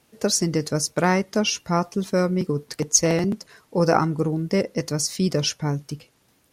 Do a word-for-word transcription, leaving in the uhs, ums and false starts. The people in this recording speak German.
Die Blätter sind etwas breiter, spatelförmig und gezähnt oder am Grunde etwas fiederspaltig.